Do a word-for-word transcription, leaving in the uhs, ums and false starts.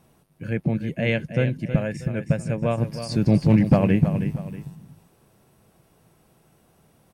répondit Ayrton qui paraissait ne pas savoir ce dont on lui parlait.